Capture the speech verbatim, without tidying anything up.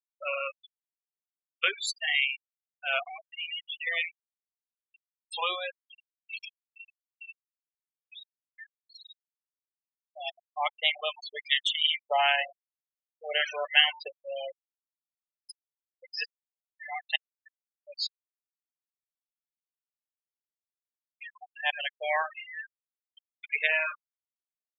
of loose stain uh, on the engineering fluid. Uh, octane levels we can achieve by whatever amount of uh, existing content we have in a car. We have